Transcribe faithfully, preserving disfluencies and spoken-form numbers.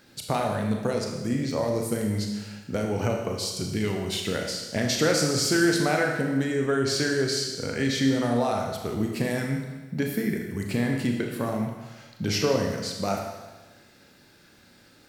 It's power in the present. These are the things that will help us to deal with stress. And stress is a serious matter, can be a very serious uh, issue in our lives, but we can defeat it. We can keep it from destroying us by